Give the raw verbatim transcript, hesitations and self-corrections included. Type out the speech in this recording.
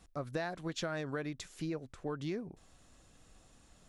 of that which I am ready to feel toward you.